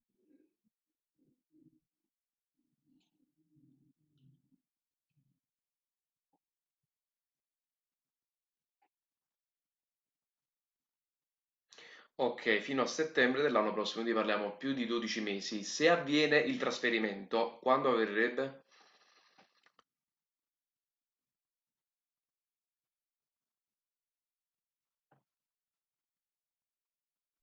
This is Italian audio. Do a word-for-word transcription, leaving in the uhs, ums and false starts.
Ok, fino a settembre dell'anno prossimo, quindi parliamo più di dodici mesi. Se avviene il trasferimento, quando avverrebbe?